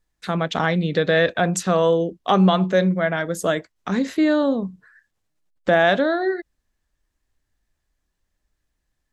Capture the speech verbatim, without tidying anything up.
how much I needed it until a month in when I was like, I feel better.